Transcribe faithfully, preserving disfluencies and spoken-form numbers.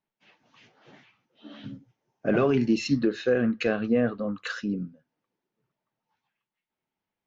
Alors il décide de faire une carrière dans le crime.